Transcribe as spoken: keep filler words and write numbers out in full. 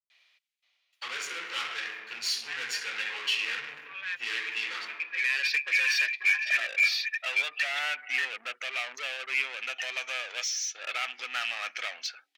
Avesse dettate conspirația negociem directiva. Agora você começa a अब कहाँ त्यो भन्दा तल आउँछ अरू यो भन्दा तल त बस रामको नाममा मात्र आउँछ